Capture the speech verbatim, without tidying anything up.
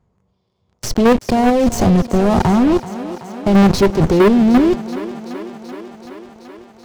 Spirit guides and throw out energy today.